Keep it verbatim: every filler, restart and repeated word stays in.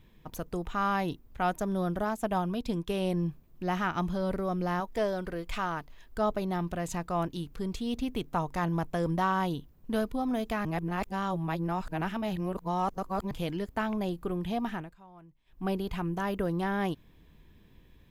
ศัตรูพ่ายเพราะจำนวนราษฎรไม่ถึงเกณฑ์และหากอำเภอรวมแล้วเกินหรือขาดก็ไปนำประชากรอีกพื้นที่ที่ติดต่อกันมาเติมได้โดยผู้อำนวยการงานนัดเก้าไม่นอกกันนะแม่งก็แล้วก็เขตเลือกตั้งในกรุงเทพมหานครไม่ได้ทำได้โดยง่าย